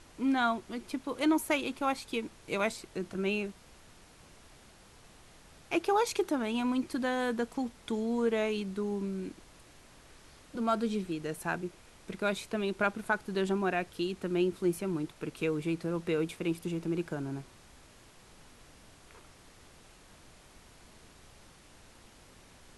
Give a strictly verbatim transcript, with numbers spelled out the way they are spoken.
Não, tipo, eu não sei, é que eu acho que. Eu acho eu também. É que eu acho que também é muito da, da cultura e do, do modo de vida, sabe? Porque eu acho que também o próprio facto de eu já morar aqui também influencia muito, porque o jeito europeu é diferente do jeito americano, né?